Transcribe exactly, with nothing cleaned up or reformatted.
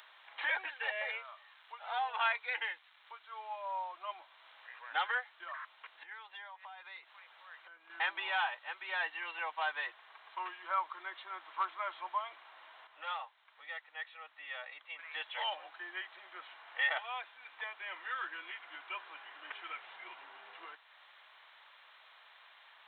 Tuesday? Oh my goodness. What's your uh, number? Number? Yeah. zero zero five eight. M B I. M B I zero zero five eight. So you have connection at the First National Bank? No. We got connection with the uh, eighteenth district. Oh, okay, the eighteenth district. Yeah. Well, I see this goddamn mirror here. It needs to be adjusted so you can make sure that sealed.